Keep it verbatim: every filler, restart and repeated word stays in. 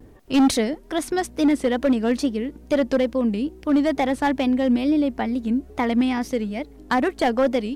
இன்று கிறிஸ்துமஸ் தின சிறப்பு நிகழ்ச்சியில் திருத்துறைப்பூண்டி புனித தெரசால் பெண்கள் மேல்நிலைப் பள்ளியின் தலைமை ஆசிரியர் அருட்சகோதரி